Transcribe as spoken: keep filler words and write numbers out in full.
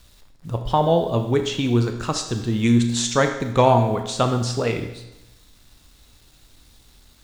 the pommel of which he was accustomed to use to strike the gong which summoned slaves.